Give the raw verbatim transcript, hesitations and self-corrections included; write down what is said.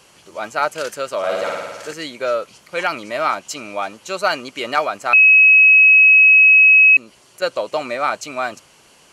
晚刹车的车手来讲，这是一个会让你没办法进弯，就算你比人家晚刹，这抖动没办法进弯。